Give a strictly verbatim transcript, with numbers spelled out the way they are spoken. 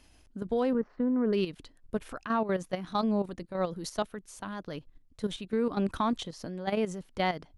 The boy was soon relieved, but for hours they hung over the girl, who suffered sadly, till she grew unconscious and lay as if dead.